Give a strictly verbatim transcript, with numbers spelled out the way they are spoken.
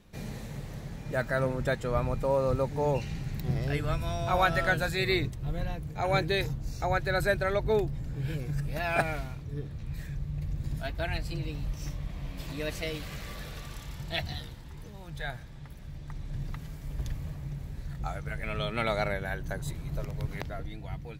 Y acá los muchachos, vamos todos, loco. Ahí vamos. Aguante Kansas City. A ver, a, aguante, a aguante la Central, loco. Yeah. Kansas City, U S A. Mucha. A ver, pero que no lo, no lo agarre el taxi, loco, que está bien guapo el